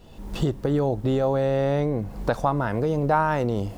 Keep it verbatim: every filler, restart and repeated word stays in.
ผิดประโยคเดียวเองแต่ความหมายมันก็ยังได้นี่